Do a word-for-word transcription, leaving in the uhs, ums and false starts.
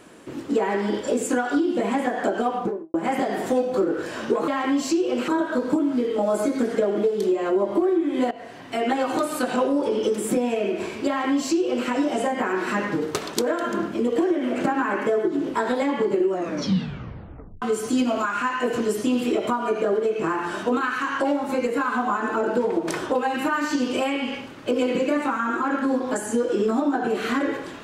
يعني إسرائيل بهذا التجبر وهذا الفجر، ويعني شيء الحرق كل المواثيق الدولية وكل ما يخص حقوق الإنسان، يعني شيء الحقيقة زاد عن حده، ورغم إن كل المجتمع الدولي أغلبه دلوقتي فلسطين ومع حق فلسطين في إقامة دولتها ومع حقهم في دفاعهم عن أرضهم، وما ينفعش يتقال إن اللي بيدافع عن أرضه إن هم بيحاربوا